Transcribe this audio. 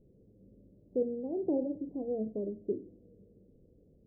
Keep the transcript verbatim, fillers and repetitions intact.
twenty-nine thousand six hundred and forty-six